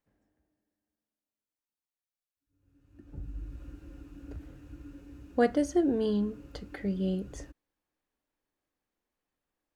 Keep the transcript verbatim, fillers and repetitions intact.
What does it mean to create?